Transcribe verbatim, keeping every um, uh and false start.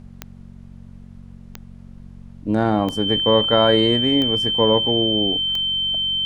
Não, você tem que colocar ele, você coloca o,